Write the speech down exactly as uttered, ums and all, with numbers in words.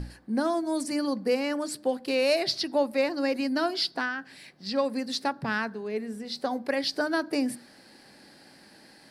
Não nos iludemos, porque este governo ele não está de ouvidos tapados. Eles estão prestando atenção